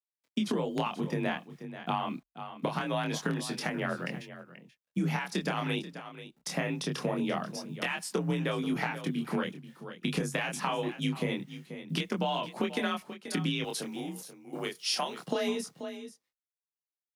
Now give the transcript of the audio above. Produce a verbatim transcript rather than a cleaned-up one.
he threw a lot within that. Um, behind the line of scrimmage to ten-yard range. You have to dominate ten to twenty yards. That's the window you have to be great, because that's how you can get the ball quick enough to be able to move with chunk plays